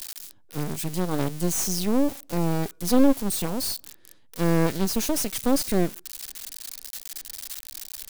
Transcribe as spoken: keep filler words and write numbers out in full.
euh, je veux dire, dans la décision, euh, ils en ont conscience. Euh, la seule chose, c'est que je pense que